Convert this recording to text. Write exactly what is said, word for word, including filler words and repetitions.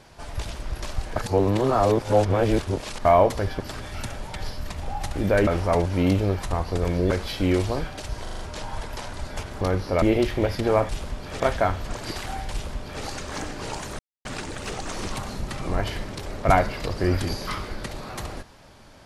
a coluna alta, magical, e daí usar o vídeo, não ficar uma coisa muito ativa. E a gente começa de lá pra cá. Mais prático, acredito.